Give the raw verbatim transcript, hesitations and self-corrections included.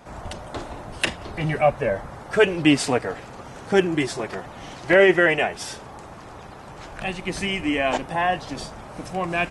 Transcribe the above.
and you're up there. Couldn't be slicker. Couldn't be slicker. Very, very nice. As you can see, the, uh, the pads just perform that.